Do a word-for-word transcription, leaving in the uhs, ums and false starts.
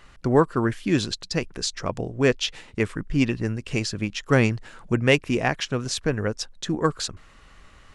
The worker refuses to take this trouble, which, if repeated in the case of each grain, would make the action of the spinnerets too irksome.